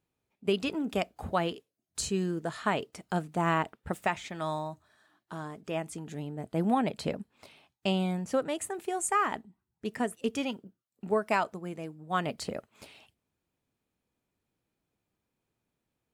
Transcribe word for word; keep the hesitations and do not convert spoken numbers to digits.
they didn't get quite to the height of that professional uh, dancing dream that they wanted to. And so it makes them feel sad because it didn't work out the way they wanted to.